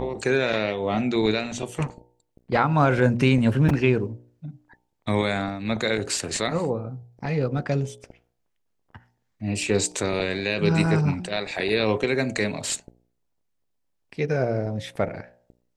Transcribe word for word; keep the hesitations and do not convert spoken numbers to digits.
هو كده وعنده دقن صفرا. يا عم ارجنتيني وفي من غيره. هو ماكا إكسترا صح؟ هو. ايوه ماكاليستر. ماشي يا اسطى، اللعبة دي كانت آه. ممتعة الحقيقة. هو كده كام كام أصلا؟ كده مش فارقة.